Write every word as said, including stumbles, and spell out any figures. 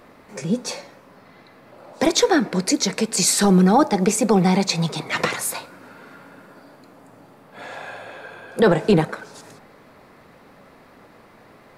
Tliť? Prečo mám pocit, že keď si so mnou, tak by si bol najradšej niekde na barze? Dobre, inak.